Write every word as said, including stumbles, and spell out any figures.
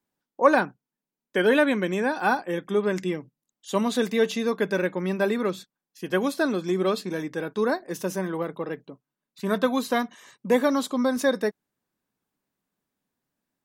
Hola, te doy la bienvenida a El Club del Tío. Somos el tío chido que te recomienda libros. Si te gustan los libros y la literatura, estás en el lugar correcto. Si no te gustan, déjanos convencerte